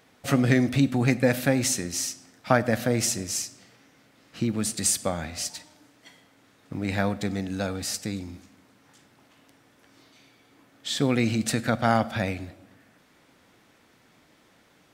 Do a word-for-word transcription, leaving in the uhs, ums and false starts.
from whom people hid their faces, hide their faces, he was despised, and we held him in low esteem. Surely he took up our pain